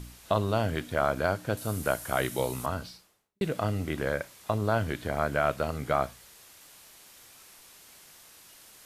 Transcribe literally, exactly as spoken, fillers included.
Allahü Teala katında kaybolmaz. Bir an bile Allahü Teala'dan gafil